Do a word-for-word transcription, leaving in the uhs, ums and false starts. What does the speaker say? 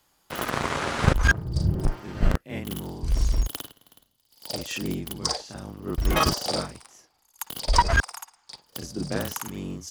There are animals which live where sound replaces sight as the best means